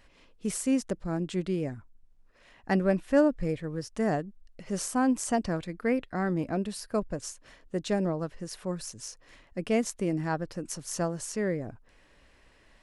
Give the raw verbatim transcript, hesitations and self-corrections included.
he seized upon Judea. And when Philopator was dead, his son sent out a great army under Scopas, the general of his forces, against the inhabitants of Celesyria.